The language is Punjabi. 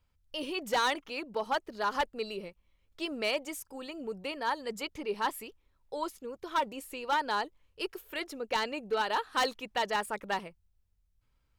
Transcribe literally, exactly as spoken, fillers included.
ਇਹ ਜਾਣ ਕੇ ਬਹੁਤ ਰਾਹਤ ਮਿਲੀ ਹੈ ਕੀ ਮੈਂ ਜਿਸ ਕੂਲਿੰਗ ਮੁੱਦੇ ਨਾਲ ਨਜਿੱਠ ਰਿਹਾ ਸੀ, ਉਸ ਨੂੰ ਤੁਹਾਡੀ ਸੇਵਾ ਨਾਲ ਇੱਕ ਫਰਿੱਜ ਮਕੈਨਿਕ ਦੁਆਰਾ ਹੱਲ ਕੀਤਾ ਜਾ ਸਕਦਾ ਹੈ।